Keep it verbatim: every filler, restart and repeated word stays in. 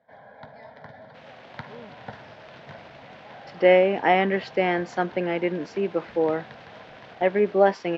Today I understand something I didn't see before. Every blessing